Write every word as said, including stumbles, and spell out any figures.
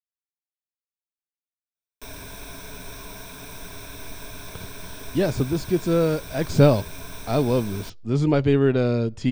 Yeah, so this gets a X L. I love this. This is my favorite uh, T